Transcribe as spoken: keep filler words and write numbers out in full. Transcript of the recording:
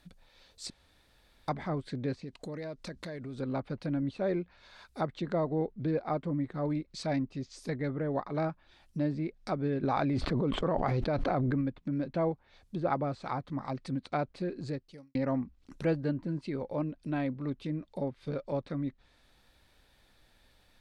ኣብ ሓውስ ደሴት ኮርያ ተካይዶ ዘላ ፈተነ ሚሳይል ኣብ ቺካጎ ብኣቶሚካዊ ሳይንቲስት ዝተገብረ ዋዕላ ነዚ ኣብ ላዕሊ ዝተገልጹ ረቑሒታት ኣብ ግምት ብምእታው ብዛዕባ ሰዓት መዓልቲ ምጽኣት ዘትዮም ነይሮም። ፕረዚደንትን ሲኦኦን ናይ ብሉቲን ኦፍ ኣቶሚክ